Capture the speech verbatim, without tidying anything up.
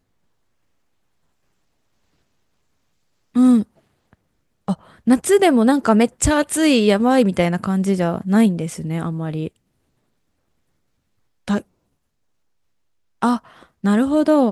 うん。あ、夏でもなんかめっちゃ暑い、やばいみたいな感じじゃないんですね、あんまり。た、あ、なるほど。